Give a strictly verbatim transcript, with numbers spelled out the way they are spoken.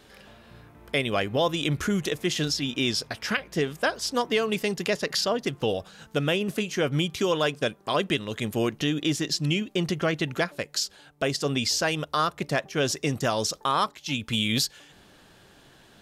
Anyway, while the improved efficiency is attractive, that's not the only thing to get excited for. The main feature of Meteor Lake that I've been looking forward to is its new integrated graphics. Based on the same architecture as Intel's Arc G P Us,